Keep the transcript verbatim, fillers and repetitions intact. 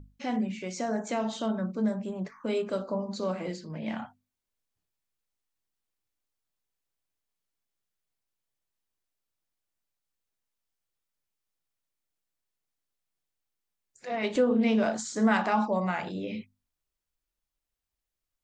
看你学校的教授能不能给你推一个工作，还是怎么样。对，就那个死马当活马医。